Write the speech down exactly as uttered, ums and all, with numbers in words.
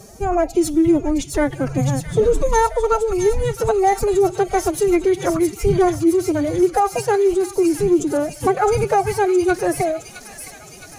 हम आज की इस वीडियो को स्टार्ट करते हैं। तो दोस्तों मैं आपको बता दूं रियलमी एक्स सेवन मैक्स में जो अब तक का सबसे latest update three point zero seven है, ये काफी सारे यूजर्स को इशू हो चुका है, बट अभी भी काफी सारे यूजर्स ऐसे हैं